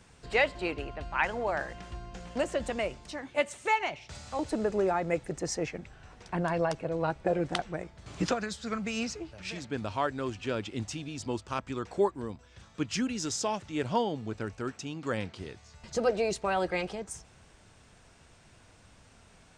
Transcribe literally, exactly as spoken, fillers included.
Judge Judy, the final word. Listen to me. Sure. It's finished. Ultimately, I make the decision, and I like it a lot better that way. You thought this was going to be easy? She's been the hard-nosed judge in T V's most popular courtroom, but Judy's a softie at home with her thirteen grandkids. So, but do you spoil the grandkids?